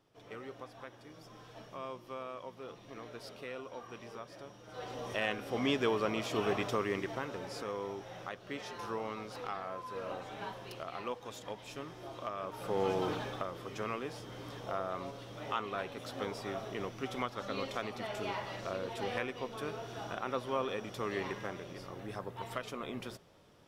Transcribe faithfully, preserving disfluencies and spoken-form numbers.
Aerial perspectives of, uh, of the, you know, the scale of the disaster. And for me, there was an issue of editorial independence. So I pitched drones as a, a low-cost option uh, for, uh, for journalists. Um, unlike expensive, you know, pretty much like an alternative to, uh, to a helicopter, uh, and as well editorial independent. You know, we have a professional interest.